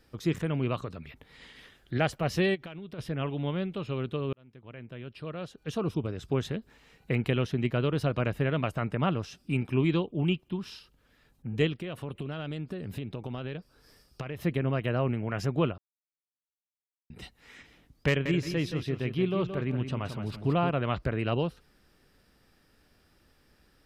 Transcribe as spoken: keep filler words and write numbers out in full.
Oxígeno muy bajo también. Las pasé canutas en algún momento, sobre todo durante cuarenta y ocho horas. Eso lo supe después, ¿eh? En que los indicadores al parecer eran bastante malos, incluido un ictus del que afortunadamente, en fin, toco madera, parece que no me ha quedado ninguna secuela. Perdí seis o siete kilos, perdí mucha masa muscular, además perdí la voz.